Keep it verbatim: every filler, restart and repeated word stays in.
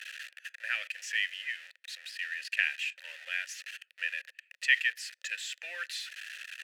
Now it can save you some serious cash on last-minute tickets to sports.